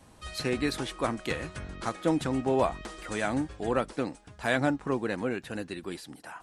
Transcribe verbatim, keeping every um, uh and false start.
세계 소식과 함께 각종 정보와 교양, 오락 등 다양한 프로그램을 전해드리고 있습니다.